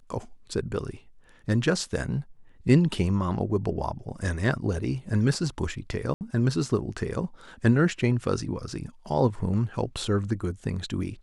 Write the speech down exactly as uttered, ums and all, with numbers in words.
"Oh," said Billy. And just then in came Mamma Wibblewobble and Aunt Letty and Missus Bushytail and Missus Littletail and Nurse Jane Fuzzy Wuzzy, all of whom helped serve the good things to eat.